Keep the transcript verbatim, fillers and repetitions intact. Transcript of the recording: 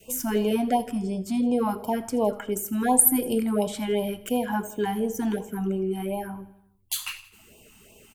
walienda kijijini wakati wa Krismasi ili washerehekee hafla hizo na familia yao.